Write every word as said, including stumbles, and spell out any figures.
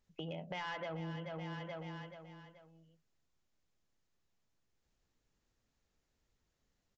ठीक है, मैं आ जाऊंगी, आ जाऊंगी, आ जाऊंगी, आ जाऊंगी, आ जाऊंगी।